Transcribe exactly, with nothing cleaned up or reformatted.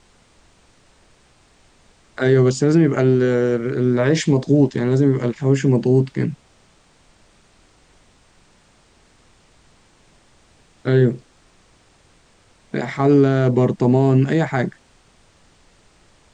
ايوه بس لازم يبقى ال- العيش مضغوط، يعني لازم يبقى الحواوشي مضغوط كده. ايوه، حلة برطمان اي حاجة.